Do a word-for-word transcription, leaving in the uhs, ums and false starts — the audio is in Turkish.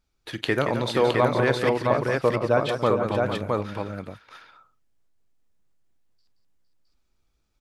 Türkiye'den ondan sonra oradan buraya sonra oradan buraya sonra bir daha çıkmadım. Bir daha çıkmadım Polonya'dan.